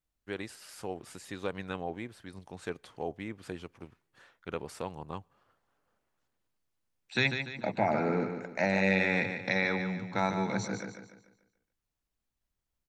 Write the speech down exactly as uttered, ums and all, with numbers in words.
ver isso, se, ou- se assistires o Eminem ao vivo, se vires um concerto ao vivo, seja por gravação ou não. Sim, opá, é, é um bocado. essa-